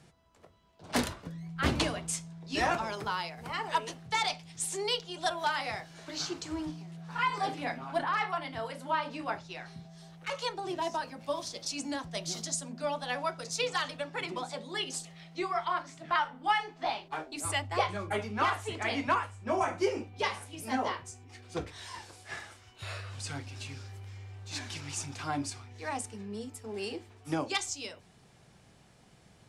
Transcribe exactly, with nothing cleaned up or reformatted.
I knew it. You yeah. are a liar. Natalie. A pathetic, sneaky little liar. What is she doing here? I live here. What I want to know is why you are here. I can't believe I bought your bullshit. She's nothing. She's just some girl that I work with. She's not even pretty. Well, at least you were honest about one thing. I, you no, said that? Yes. No, I did not. Yes, he did. I did not. No, I didn't. Yes, he said no. that. Look, I'm sorry. Could you just give me some time so I... You're asking me to leave? No. Yes, you.